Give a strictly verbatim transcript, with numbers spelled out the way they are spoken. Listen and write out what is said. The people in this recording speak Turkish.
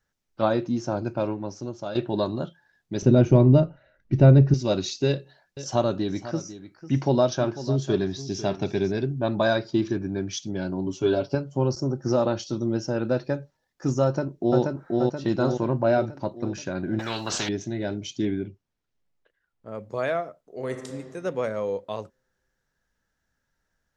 Gayet iyi sahne performansına sahip olanlar. Mesela şu anda bir tane kız var işte, Sara diye bir kız. Bipolar şarkısını söylemişti Sertab Erener'in. Ben bayağı keyifle dinlemiştim yani onu söylerken. Sonrasında da kızı araştırdım vesaire derken kız zaten o zaten o şeyden sonra bayağı bir patlamış yani. Ünlü olma seviyesine gelmiş diyebilirim. Baya o etkinlikte de baya o